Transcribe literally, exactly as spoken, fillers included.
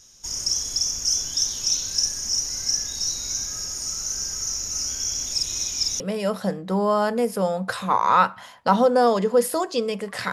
里面有很多那种卡儿，然后呢，我就会收集那个卡。